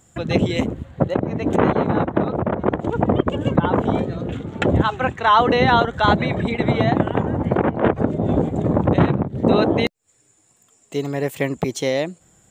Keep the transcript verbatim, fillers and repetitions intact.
तो देखिए देखते देखते जाइएगा आप लोग। काफ़ी यहाँ पर क्राउड है और काफ़ी भीड़ भी है। दो तीन तीन मेरे फ्रेंड पीछे है।